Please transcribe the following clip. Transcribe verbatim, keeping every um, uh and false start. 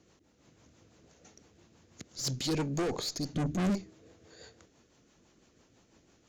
sberbox ты тупой